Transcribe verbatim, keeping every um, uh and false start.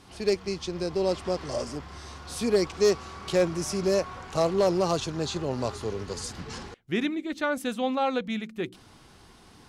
Sürekli içinde dolaşmak lazım. Sürekli kendisiyle, tarlanla haşır neşir olmak zorundasın. Verimli geçen sezonlarla birlikte